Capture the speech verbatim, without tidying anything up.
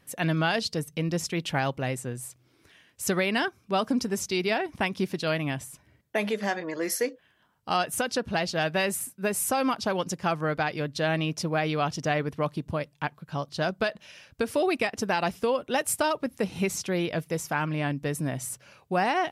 and emerged as industry trailblazers. Serena, welcome to the studio. Thank you for joining us. Thank you for having me, Lucy. Oh, it's such a pleasure. There's there's so much I want to cover about your journey to where you are today with Rocky Point Aquaculture. But before we get to that, I thought let's start with the history of this family-owned business. Where